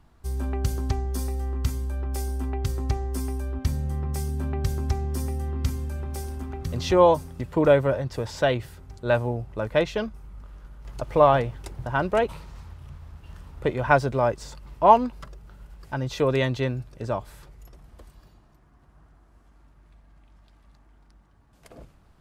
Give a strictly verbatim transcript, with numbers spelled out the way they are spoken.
Ensure you've pulled over into a safe, level location. Apply the handbrake. Put your hazard lights on and ensure the engine is off.